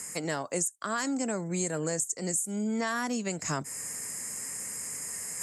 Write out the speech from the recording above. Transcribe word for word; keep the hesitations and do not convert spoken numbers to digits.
right now is I'm going to read a list, and it's not even complicated.